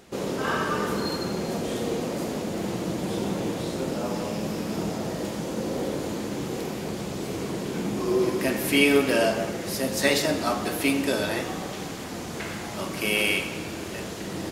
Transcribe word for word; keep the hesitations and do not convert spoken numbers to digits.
You can feel the sensation of the finger, right? Okay.